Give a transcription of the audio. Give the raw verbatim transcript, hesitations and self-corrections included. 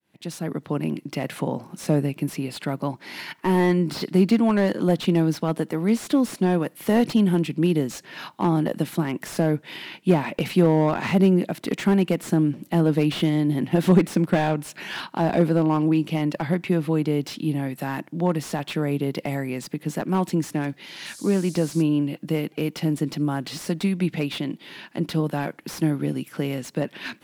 just like reporting dead fall, so they can see a struggle. And they did want to let you know as well that there is still snow at thirteen hundred meters on the flank. So yeah, if you're heading, trying to get some elevation and avoid some crowds uh, over the long weekend, I hope you avoided, you know, that water saturated areas, because that melting snow really does mean that it turns into mud. So do be patient until that snow really clears. But